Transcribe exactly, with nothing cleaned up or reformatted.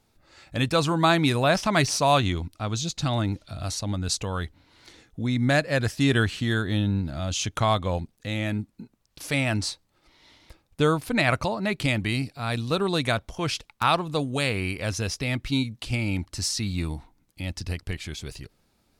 And it does remind me, the last time I saw you, I was just telling uh, someone this story. We met at a theater here in uh, Chicago, and fans, they're fanatical, and they can be. I literally got pushed out of the way as a stampede came to see you and to take pictures with you.